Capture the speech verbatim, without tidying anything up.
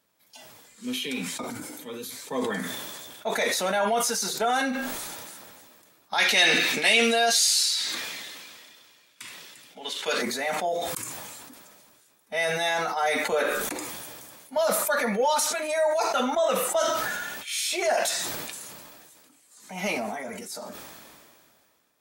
machine or this program. Okay, so now once this is done, I can name this. We'll just put example. And then I put motherfucking wasp in here. What the motherfuck? Shit. Hang on, I gotta get some.